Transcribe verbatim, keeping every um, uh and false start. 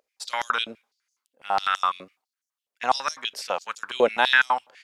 started, um, and all that good stuff, what they're doing now,